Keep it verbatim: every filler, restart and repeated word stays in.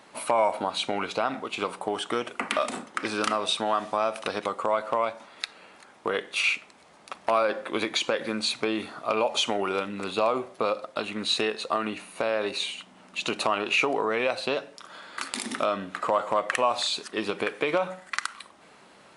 far off my smallest amp, which is of course good. Uh, this is another small amp I have, the Hippo Cry Cry, which I was expecting to be a lot smaller than the Zoe, but as you can see it's only fairly, just a tiny bit shorter really, that's it. Um, Cry Cry Plus is a bit bigger,